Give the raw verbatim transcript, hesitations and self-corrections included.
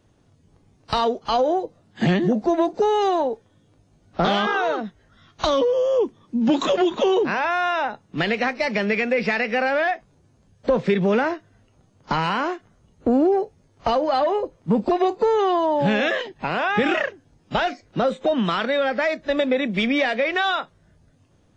Au au, buku buku. हाँ, आओ, बुकु बुकु। हाँ, मैंने कहा क्या गंदे गंदे इशारे कर रहे हैं? तो फिर बोला आ ऊ आओ आओ बुकु बुकु। हाँ, फिर बस मैं उसको मारने वाला था, इतने में मेरी बीवी आ गई ना।